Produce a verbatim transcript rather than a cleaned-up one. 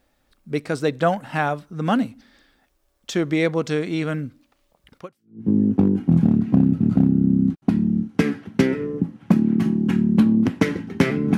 because they don't have the money to be able to even put...